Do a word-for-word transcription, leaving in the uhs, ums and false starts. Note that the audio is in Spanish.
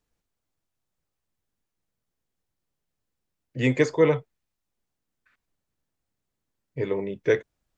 ¿Y en qué escuela? En la Unitec.